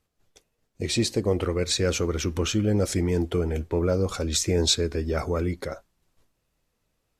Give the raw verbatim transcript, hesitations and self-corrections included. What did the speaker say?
Existe controversia sobre su posible nacimiento en el poblado jalisciense de Yahualica.